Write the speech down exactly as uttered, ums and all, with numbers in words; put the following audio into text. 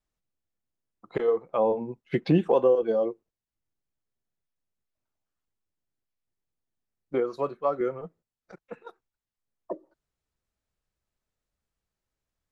Okay, ähm, fiktiv oder real? Ja, das war die Frage, ne?